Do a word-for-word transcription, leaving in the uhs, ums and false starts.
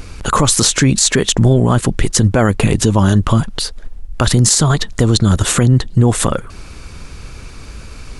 Across the street stretched more rifle pits and barricades of iron pipes, but in sight there was neither friend nor foe.